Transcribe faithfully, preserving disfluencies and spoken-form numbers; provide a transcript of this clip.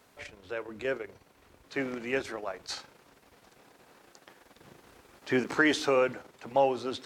instructions that were given to the Israelites, to the priesthood, to Moses,